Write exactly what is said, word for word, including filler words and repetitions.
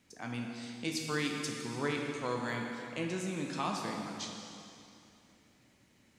I mean, it's free, it's a great program, and it doesn't even cost very much.